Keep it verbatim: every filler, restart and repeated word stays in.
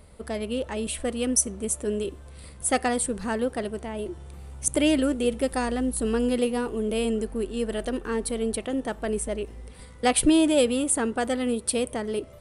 కలిగి ఐశ్వర్యం సిద్ధిస్తుంది, సకల శుభాలు కలుగుతాయి. స్త్రీలు దీర్ఘకాలం సుమంగళిగా ఉండేందుకు ఈ వ్రతం ఆచరించటం తప్పనిసరి. లక్ష్మీదేవి సంపదలను ఇచ్చే తల్లి.